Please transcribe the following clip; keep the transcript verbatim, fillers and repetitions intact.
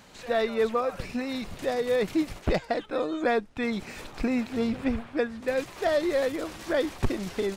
Stay what? Please, Saya, he's dead already. Please leave him alone. Saya, you're raping him.